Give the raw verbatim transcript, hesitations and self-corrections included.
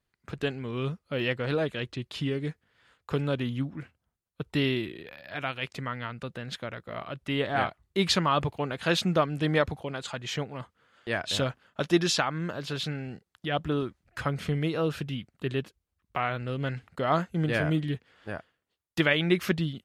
på den måde. Og jeg går heller ikke rigtig i kirke, kun når det er jul. Og det er der rigtig mange andre danskere, der gør. Og det er ja. ikke så meget på grund af kristendommen, det er mere på grund af traditioner. Ja, ja. Så, og det er det samme, altså sådan, jeg er blevet konfirmeret, fordi det er lidt bare noget, man gør i min ja. familie. Ja. Det var egentlig ikke, fordi